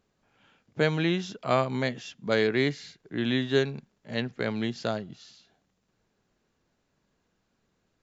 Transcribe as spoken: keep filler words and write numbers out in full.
families are matched by race religion and family size